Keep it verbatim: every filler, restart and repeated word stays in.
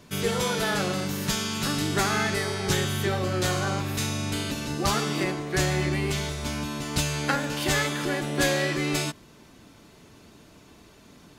Your love, I'm riding with your love. One hit, baby, I can't quit, baby.